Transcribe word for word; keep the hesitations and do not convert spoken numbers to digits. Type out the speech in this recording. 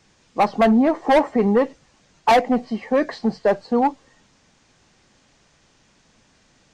Was man hier vorfindet, eignet sich höchstens dazu,